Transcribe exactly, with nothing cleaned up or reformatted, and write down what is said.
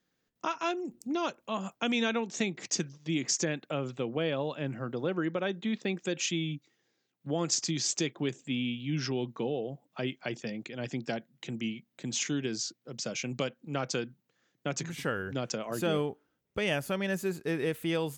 I, I'm not, uh, I mean, I don't think to the extent of the whale and her delivery, but I do think that she wants to stick with the usual goal, I, I think. And I think that can be construed as obsession, but not to, not to, sure. not to argue. So, but yeah, so I mean, it's just, it, it feels